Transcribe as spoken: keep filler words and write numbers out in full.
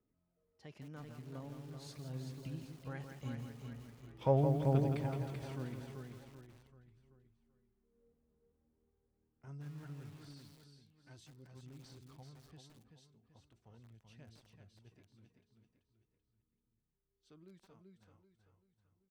Take another long, slow, deep breath in. Hold for the count of three. And then release, as you would release a common pistol after finding your chest. So loot up.